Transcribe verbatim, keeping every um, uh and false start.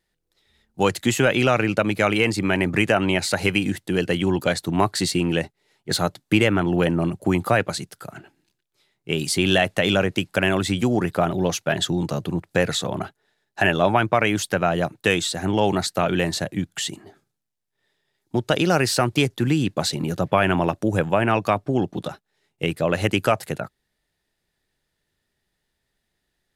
Voit kysyä Ilarilta, mikä oli ensimmäinen Britanniassa Heavy-yhtyeeltä julkaistu maksisingle, ja saat pidemmän luennon kuin kaipasitkaan. Ei sillä, että Ilari Tikkanen olisi juurikaan ulospäin suuntautunut persoona. Hänellä on vain pari ystävää ja töissä hän lounastaa yleensä yksin. Mutta Ilarissa on tietty liipasin, jota painamalla puhe vain alkaa pulputa, eikä ole heti katketa.